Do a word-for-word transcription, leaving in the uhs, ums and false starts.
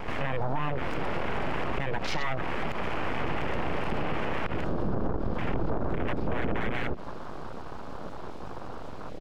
number one, number two, number three right now.